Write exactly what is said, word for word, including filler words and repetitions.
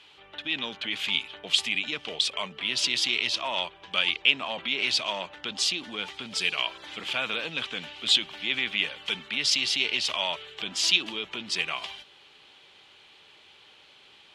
twee nul twee vier of stuur die e-pos aan b c c s a by n a b s a punt co punt z a. Vir verdere inligting besoek w w w punt b c c s a punt co punt z a.